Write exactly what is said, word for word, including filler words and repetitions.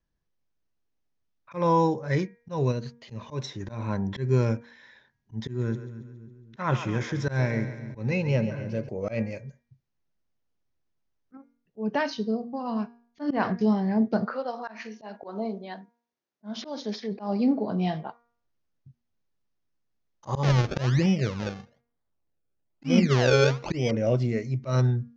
Hello，哎，那我挺好奇的哈，你这个，你这个大学是在国内念的还是在国外念的？嗯，我大学的话分两段，然后本科的话是在国内念的，然后硕士是到英国念的。哦，在英国念的。英嗯，国据我了解，一般